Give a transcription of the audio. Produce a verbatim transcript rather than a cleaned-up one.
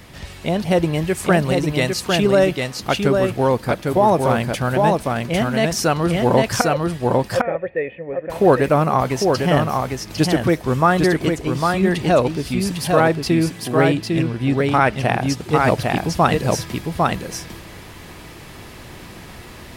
And heading into friendlies heading against into Chile, against October's Chile, World Cup October's qualifying, World Cup tournament, qualifying and tournament, next summer's and World next Cup. Summer's World Cup. Conversation was recorded on August tenth. On August tenth. Just a quick reminder, Just a quick it's reminder, a huge help if you subscribe to, you subscribe rate, to, and review rate the podcast. And review the podcast. It helps people find it us. Helps people find us.